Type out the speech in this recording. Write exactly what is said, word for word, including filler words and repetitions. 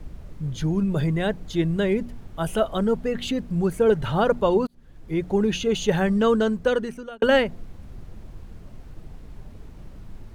जून महिन्यात चेन्नईत असा अनपेक्षित मुसळधार पाऊस एकोणीसशे शहाण्णव नंतर दिसू लागलाय.